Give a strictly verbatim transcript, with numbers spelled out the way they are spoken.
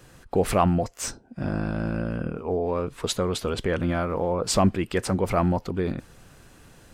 går framåt eh, och får större och större spelningar, och svampriket som går framåt och blir